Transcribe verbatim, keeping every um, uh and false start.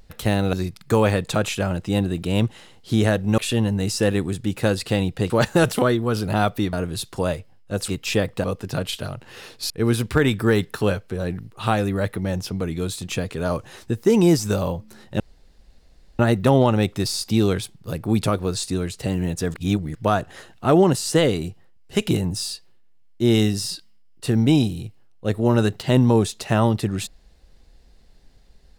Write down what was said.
Canada's go-ahead touchdown at the end of the game. He had no action, and they said it was because Kenny Pickett. That's why he wasn't happy about his play. That's why he checked out the touchdown. It was a pretty great clip. I highly recommend somebody goes to check it out. The thing is, though, and I don't want to make this Steelers, like we talk about the Steelers ten minutes every year, but I want to say Pickens is, to me, like one of the ten most talented receivers